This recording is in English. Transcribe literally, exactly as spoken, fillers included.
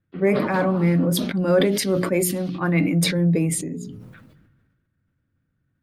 Rick Adelman was promoted to replace him on an interim basis.